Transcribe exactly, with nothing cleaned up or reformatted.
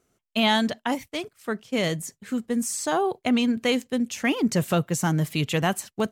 And I think for kids who've been so, I mean, they've been trained to focus on the future. That's what